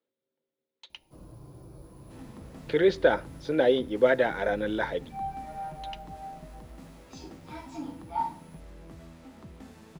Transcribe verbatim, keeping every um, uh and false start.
Kirista suna yin ibada a ranar Lahadi.